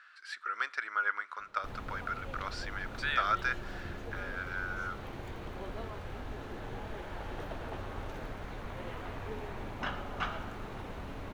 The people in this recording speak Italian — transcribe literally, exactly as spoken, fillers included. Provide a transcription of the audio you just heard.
Sicuramente rimarremo in contatto poi per le prossime puntate. Sì. Eh...